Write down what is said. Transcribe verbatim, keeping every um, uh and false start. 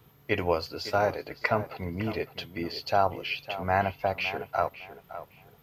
It was decided a company needed to be established to manufacture outboard.